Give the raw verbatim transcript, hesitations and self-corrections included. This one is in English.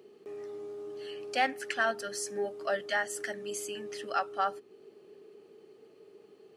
Dense clouds of smoke or dust can be seen through a puff.